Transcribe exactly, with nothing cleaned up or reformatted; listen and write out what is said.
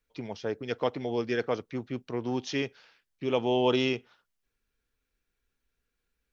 cottimo sei, quindi a cottimo vuol dire cosa? Più, più produci, più lavori.